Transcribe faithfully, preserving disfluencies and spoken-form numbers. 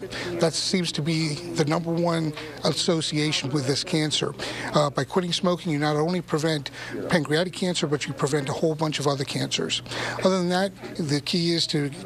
That seems to be the number one association with this cancer. Uh, by quitting smoking, you not only prevent pancreatic cancer, but you prevent a whole bunch of other cancers. Other than that, the key is to